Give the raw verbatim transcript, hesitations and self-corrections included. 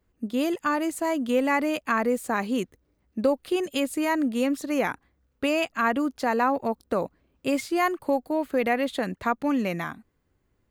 ᱜᱮᱞᱟᱨᱮᱥᱟᱭ ᱜᱮᱞᱟᱨᱮ ᱟᱨᱮ ᱥᱟᱹᱦᱤᱛ ᱫᱚᱠᱷᱤᱱ ᱮᱥᱤᱭᱟᱱ ᱜᱮᱢᱥ ᱨᱮᱭᱟᱜ ᱯᱮ ᱟᱹᱨᱩ ᱪᱟᱞᱟᱣ ᱚᱠᱛᱚ ᱮᱥᱤᱭᱟᱱ ᱠᱷᱳ ᱠᱷᱳ ᱯᱷᱮᱰᱟᱨᱮᱥᱚᱱ ᱛᱷᱟᱯᱚᱱ ᱞᱮᱱᱟ ᱾